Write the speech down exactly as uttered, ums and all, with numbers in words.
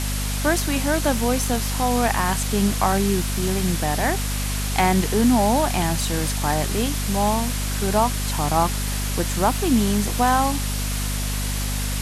First, we heard the voice of Seoul asking, "Are you feeling better?" And Eunho answers quietly, "뭐 그럭저럭," which roughly means, well,